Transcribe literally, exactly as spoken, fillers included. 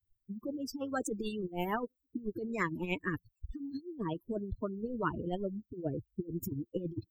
มันก็ไม่ใช่ว่าจะดีอยู่แล้วอยู่กันอย่างแออัดทำให้หลายคนทนไม่ไหวและล้มป่วยรวมถึงเอดิธ